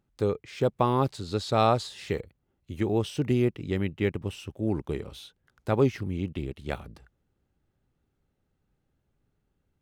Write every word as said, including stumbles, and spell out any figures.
تہٕ شےٚ پانژھ زٕ ساس شےٚ یہِ اوس سُہ ڈیٹ ییٚمہِ ڈیٹہٕ بہٕ سکوٗل گٔیوس تَوے چھُ مےٚ یہِ ڈیٹ یاد۔